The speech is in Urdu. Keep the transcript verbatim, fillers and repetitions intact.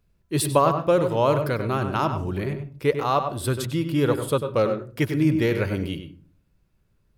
اس بات پر غور کرنا نہ بھولیں کہ آپ زچگی کی رخصت پر کتنی دیر رہیں گی۔